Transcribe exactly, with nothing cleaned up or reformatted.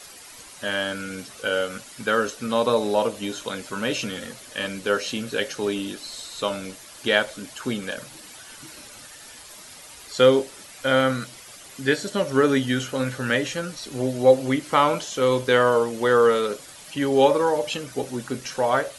and um, there's not a lot of useful information in it, and there seems actually some gaps between them. So um, this is not really useful information. So what we found, so there were a few other options what we could try.